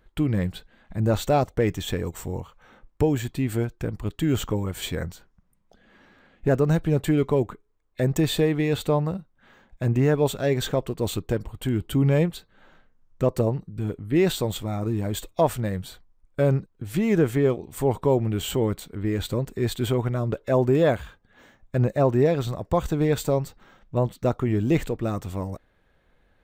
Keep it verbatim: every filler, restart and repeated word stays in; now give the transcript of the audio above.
toeneemt. En daar staat P T C ook voor. Positieve temperatuurscoëfficiënt. Ja, dan heb je natuurlijk ook N T C weerstanden. En die hebben als eigenschap dat als de temperatuur toeneemt, dat dan de weerstandswaarde juist afneemt. Een vierde veel voorkomende soort weerstand is de zogenaamde L D R. En de L D R is een aparte weerstand, want daar kun je licht op laten vallen.